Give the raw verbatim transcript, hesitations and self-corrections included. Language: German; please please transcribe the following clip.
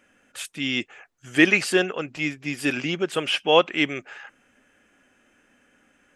die willig sind und die diese Liebe zum Sport eben